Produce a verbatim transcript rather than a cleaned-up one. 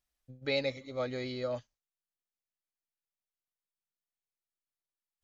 bene che gli voglio io.